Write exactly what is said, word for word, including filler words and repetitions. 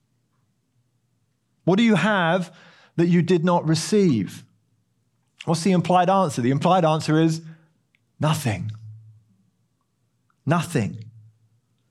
What do you have that you did not receive? What's the implied answer? The implied answer is nothing. Nothing.